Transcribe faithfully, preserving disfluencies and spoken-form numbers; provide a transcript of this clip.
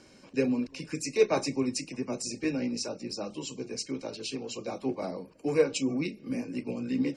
des gens qui critiquaient parti politique qui étaient participés dans l'initiative ça tout sous prétexte que tu as cherché mon soldat tout par ouverture oui mais il y a une limite